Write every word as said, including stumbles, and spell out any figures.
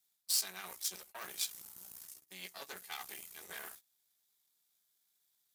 sent out to the parties. The other copy in there